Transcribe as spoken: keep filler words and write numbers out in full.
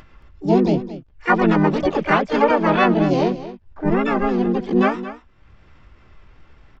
ஏண்டி அவ நம்ம வீட்டுக்கு காய்ச்சலோட வர்றாங்களே, கொரோனாவா இருந்துச்சுன்னா